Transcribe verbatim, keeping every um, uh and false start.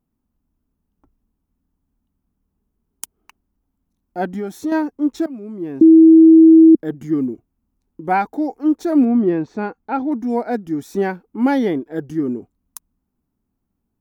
Aduosia nkyɛmu mmiɛnsa aduonu. Baako nkyɛmu mmiɛnsa ahodoɔ aduosia ma yɛn aduonu.